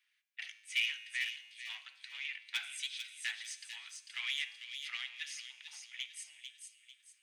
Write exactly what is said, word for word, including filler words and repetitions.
Erzählt werden die Abenteuer aus Sicht seines treuen Freundes und Komplizen